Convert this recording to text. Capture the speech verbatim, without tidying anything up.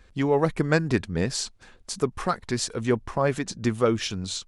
You are recommended, miss, to the practice of your private devotions.